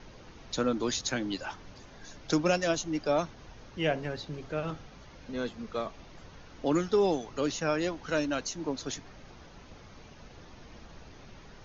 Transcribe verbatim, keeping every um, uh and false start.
저는 노시창입니다. 두 분 안녕하십니까? 예, 안녕하십니까? 안녕하십니까? 오늘도 러시아의 우크라이나 침공 소식